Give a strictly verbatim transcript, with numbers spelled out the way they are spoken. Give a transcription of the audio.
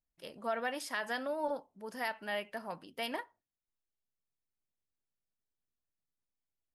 ঘরবাড়ি সাজানো বোধহয় আপনার একটা হবি, তাই না?